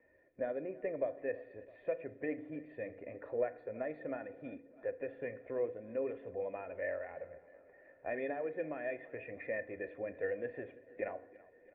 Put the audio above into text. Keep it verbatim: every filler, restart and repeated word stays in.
Now the neat thing about this, it's such a big heat sink and collects a nice amount of heat that this thing throws a noticeable amount of air out of it. I mean, I was in my ice fishing shanty this winter, and this is, you know,